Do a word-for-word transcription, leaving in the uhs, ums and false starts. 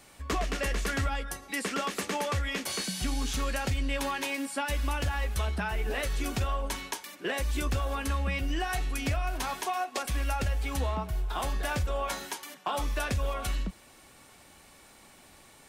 Come, let's rewrite this love story. You should have been the one inside my life, but I let you go. Let you go. I know in life we all have fault, but still I let you walk out that door, out that door.